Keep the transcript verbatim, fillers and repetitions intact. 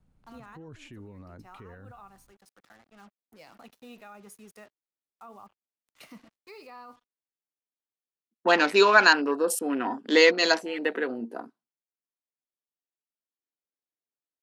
Yeah, of course she will not detail. care. I would honestly just return it, you know? Yeah. Like, here you go, I just used it. Oh, well. Here you go. Bueno, sigo ganando, dos uno. Léeme la siguiente pregunta.